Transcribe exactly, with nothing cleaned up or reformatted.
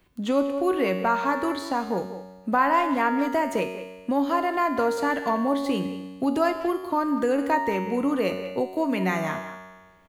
ᱡᱳᱫᱷᱯᱩᱨ ᱨᱮ ᱵᱟᱦᱟᱫᱩᱨ ᱥᱟᱦᱚ ᱵᱟᱰᱟᱭ ᱧᱟᱢ ᱞᱮᱫᱟ ᱡᱮ ᱢᱚᱦᱟᱨᱟᱱᱟ ᱫᱚᱥᱟᱨ ᱚᱢᱚᱨ ᱥᱤᱝ ᱩᱫᱚᱭᱯᱩᱨ ᱠᱷᱚᱱ ᱫᱟᱹᱲ ᱠᱟᱛᱮ ᱵᱩᱨᱩ ᱨᱮ ᱳᱠᱳ ᱢᱮᱱᱟᱭᱟ ᱾